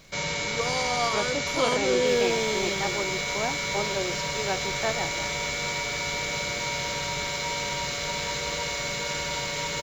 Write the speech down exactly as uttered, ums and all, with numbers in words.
Prozesu horren bide metabolikoa ondo deskribatuta dago.